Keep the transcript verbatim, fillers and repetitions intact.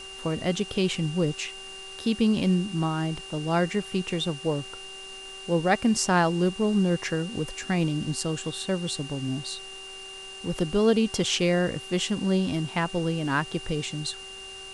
for an education which, keeping in mind the larger features of work, will reconcile liberal nurture with training in social serviceableness, with ability to share efficiently and happily in occupations